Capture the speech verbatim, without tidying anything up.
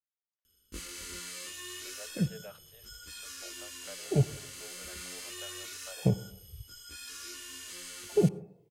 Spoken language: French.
Les ateliers d'artistes qui se sont installés autour de la cour intérieure du palais.